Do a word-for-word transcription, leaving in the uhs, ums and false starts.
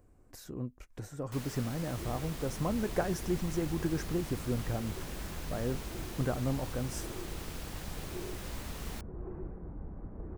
und das ist auch so ein bisschen meine Erfahrung, dass man mit Geistlichen sehr gute Gespräche führen kann, weil unter anderem auch ganz